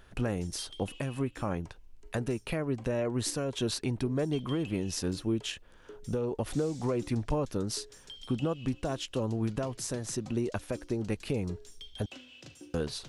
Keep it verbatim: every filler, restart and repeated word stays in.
planes of every kind, and they carried their researches into many grievances which, though of no great importance, could not be touched on without sensibly affecting the king and others.